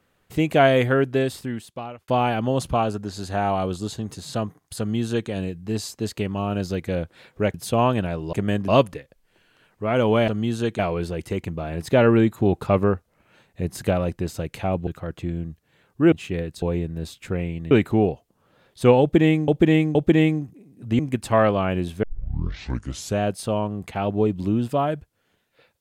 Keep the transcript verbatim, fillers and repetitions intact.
I think I heard this through Spotify. I'm almost positive this is how I was listening to some some music, and it, this this came on as like a record song, and I recommended, loved it right away. The music I was like taken by, and it's got a really cool cover. It's got like this like cowboy cartoon, real shit. It's boy in this train, really cool. So opening, opening, opening the guitar line is very like a sad song, cowboy blues vibe.